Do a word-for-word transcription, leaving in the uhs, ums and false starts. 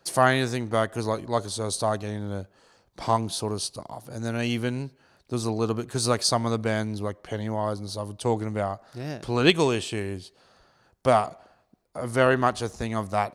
throwing anything back because, like, like I said, I started getting into punk sort of stuff, and then I even there's a little bit because like some of the bands like Pennywise and stuff were talking about yeah. political issues, but very much a thing of that